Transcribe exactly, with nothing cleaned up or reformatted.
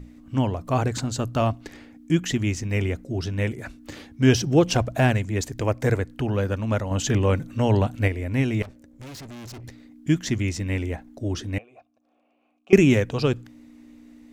nolla kahdeksan nolla nolla yksi viisi neljä kuusi neljä. Myös WhatsApp-ääniviestit ovat tervetulleita. Numero on silloin nolla neljä neljä viisi viisi yksi viisi neljä kuusi neljä. Kirjeet osoittaa